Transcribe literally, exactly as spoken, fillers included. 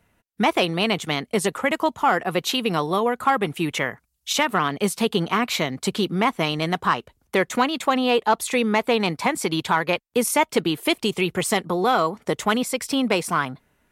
Methane management is a critical part of achieving a lower carbon future. Chevron is taking action to keep methane in the pipe. Their twenty twenty-eight upstream methane intensity target is set to be fifty-three percent below the twenty sixteen baseline.